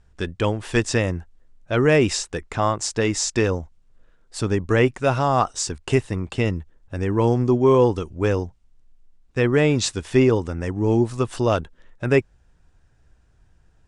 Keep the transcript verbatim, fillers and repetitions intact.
that don't fit in, a race that can't stay still. So they break the hearts of kith and kin, and they roam the world at will. They range the field and they rove the flood, and they